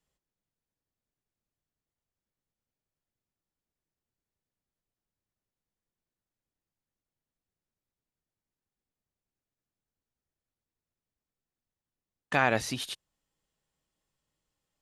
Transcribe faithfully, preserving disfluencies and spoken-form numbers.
Cara, assisti.